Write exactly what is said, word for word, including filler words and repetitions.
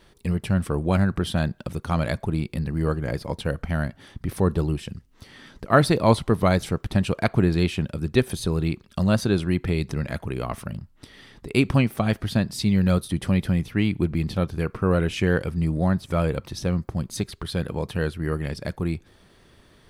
in return for one hundred percent of the common equity in the reorganized Altera parent before dilution. The R S A also provides for potential equitization of the D I F facility unless it is repaid through an equity offering. The eight point five percent senior notes due twenty twenty-three would be entitled to their pro rata share of new warrants valued up to seven point six percent of Altera's reorganized equity.